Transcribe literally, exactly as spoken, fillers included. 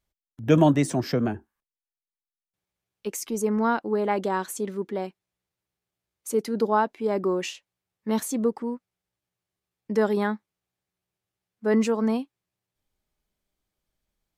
Demandez son chemin. Excusez-moi, où est la gare, s'il vous plaît? C'est tout droit, puis à gauche. Merci beaucoup. De rien. Bonne journée.